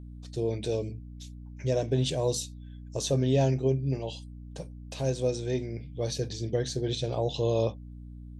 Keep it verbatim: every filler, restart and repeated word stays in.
So, und ähm, ja, dann bin ich aus, aus familiären Gründen und auch teilweise wegen, weiß ja, diesen Brexit bin ich dann auch äh,